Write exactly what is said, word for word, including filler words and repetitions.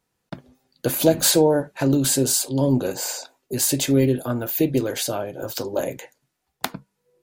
The flexor hallucis longus is situated on the fibular side of the leg.